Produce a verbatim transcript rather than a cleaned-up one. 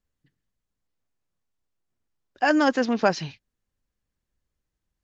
Ah, no, este es muy fácil.